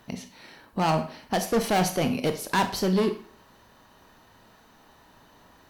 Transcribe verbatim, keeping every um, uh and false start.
Well, that's the first thing. It's absolute